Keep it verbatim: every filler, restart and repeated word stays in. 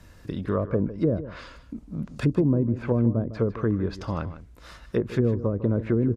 that you grew up in. But yeah, people may be throwing back to a previous time. It feels like, you know, if you're in